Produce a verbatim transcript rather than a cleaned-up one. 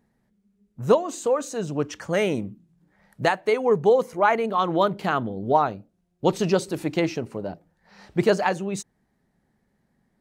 Those sources which claim that they were both riding on one camel, why? What's the justification for that? Because as we